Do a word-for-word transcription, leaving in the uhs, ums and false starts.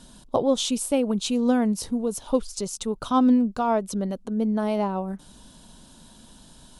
What will she say when she learns who was hostess to a common guardsman at the midnight hour?